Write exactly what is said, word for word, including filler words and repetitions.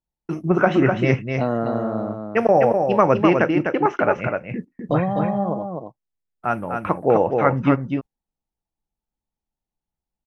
難しいですね。でも、今はデータ売ってますからね。あの、過去さんじゅう